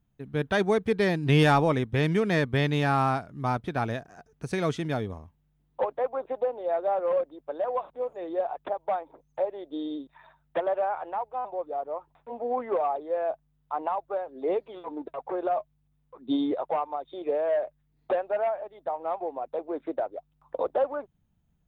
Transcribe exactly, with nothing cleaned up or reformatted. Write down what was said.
တိုက်ပွဲဖြစ်တဲ့နေရာပေါ့လေဘယ်မြို့နယ်ဘယ်နေရာမှာဖြစ်တာလဲတစ်စိတ်လောက်ရှင်းပြပြပါဦးဟိုတိုက်ပွဲဖြစ်တဲ့နေရာကတော့ဒီပလဲဝမြို့နယ်ရဲ့အထက်ပိုင်းအဲ့ဒီဒီကလဒအနောက်ကပေါ့ဗျာတော့ဘူးရွာရဲ့အနောက်ဘက်၄ကီလိုမီတာခွဲလောက်ဒီအကွာမှာရှိတဲ့တန်တရာအဲ့ဒီတောင်တန်းပေါ်မှာတိုက်ပွဲဖြစ်တာဗျဟိုတိုက်ပွဲ